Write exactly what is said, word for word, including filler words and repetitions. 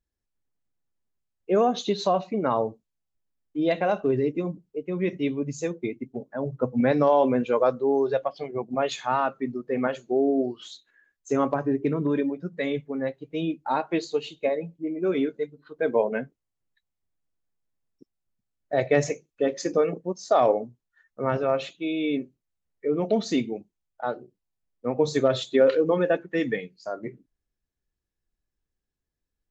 Eu assisti só a final. E é aquela coisa, ele tem um, ele tem o objetivo de ser o quê? Tipo, é um campo menor, menos jogadores, é para ser um jogo mais rápido, tem mais gols, ser uma partida que não dure muito tempo, né? Que tem, há pessoas que querem diminuir o tempo de futebol, né? É, quer, se- quer que se torne um futsal. Mas eu acho que eu não consigo. ah, Não consigo assistir, eu não me adaptei bem, sabe?